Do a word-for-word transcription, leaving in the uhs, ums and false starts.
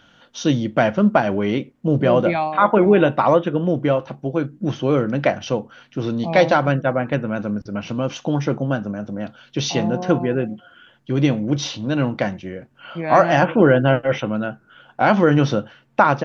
是以百分百为目标的，目标他会为了达到这个目标，他不会顾所有人的感受，就是你该加班加班，该怎么样怎么样怎么样，什么公事公办怎么样怎么样，就显得特别的有点无情的那种感觉。而 F 人呢是什么呢？F 人就是大家